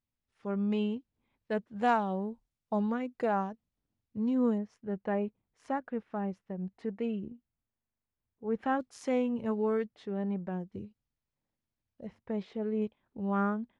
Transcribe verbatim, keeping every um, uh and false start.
for me that thou, O my God, knewest that I sacrificed them to thee, without saying a word to anybody, especially one